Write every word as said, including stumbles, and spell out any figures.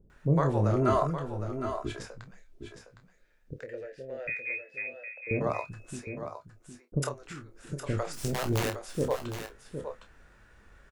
Marvel thou not, marvel thou not, she said to me, she said to me. Because I smiled, because I smiled. Rock, see, rock, see, tell the truth, trust, not trust, foot, foot.